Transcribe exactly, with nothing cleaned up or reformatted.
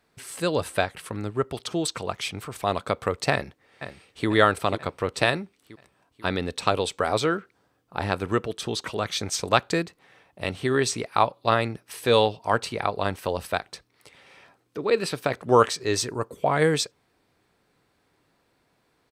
fill effect from the Ripple Tools collection for Final Cut Pro ten. Here we are in Final Cut Pro ten. I'm in the Titles browser. I have the Ripple Tools collection selected, and here is the outline fill, R T outline fill effect. The way this effect works is it requires